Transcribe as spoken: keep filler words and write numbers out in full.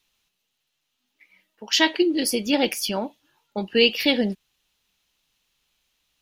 Pour chacune de ces directions, on peut écrire une